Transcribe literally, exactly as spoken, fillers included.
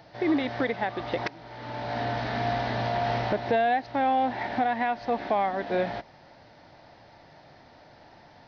Seem to be a pretty happy chicken. But uh, that's what, all, what I have so far. The